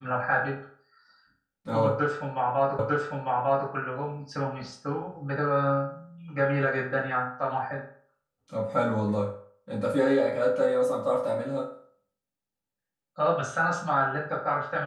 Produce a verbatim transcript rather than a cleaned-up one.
لو حابب، اه. وتضيفهم مع بعض وتضيفهم مع بعض كلهم تسيبهم يستووا، بتبقى جميلة جدا يعني، طعمها حلو. طب حلو والله. انت في اي اكلات تانية مثلا بتعرف تعملها؟ اه بس انا اسمع اللي انت بتعرف تعمل